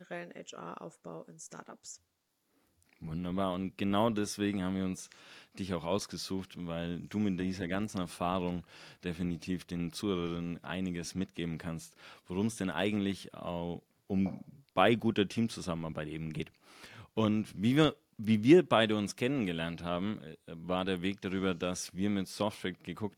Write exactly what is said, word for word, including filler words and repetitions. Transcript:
generellen H R-Aufbau in Startups. Wunderbar. Und genau deswegen haben wir uns dich auch ausgesucht, weil du mit dieser ganzen Erfahrung definitiv den Zuhörern einiges mitgeben kannst, worum es denn eigentlich auch um bei guter Teamzusammenarbeit eben geht. Und wie wir, wie wir beide uns kennengelernt haben, war der Weg darüber, dass wir mit Softtrack geguckt